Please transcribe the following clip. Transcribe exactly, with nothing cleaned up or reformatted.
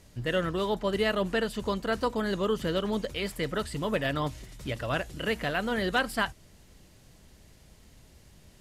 El delantero noruego podría romper su contrato con el Borussia Dortmund este próximo verano y acabar recalando en el Barça.